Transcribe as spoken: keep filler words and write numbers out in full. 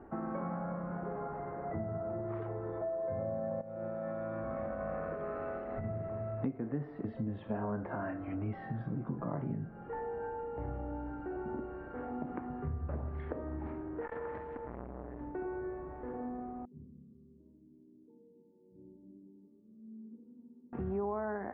Nika, this is Miss Valentine, your niece's legal guardian. Your